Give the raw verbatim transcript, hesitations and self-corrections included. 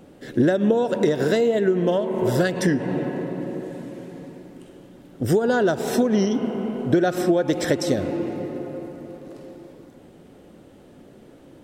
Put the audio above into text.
La mort est réellement vaincue. Voilà la folie de la foi des chrétiens.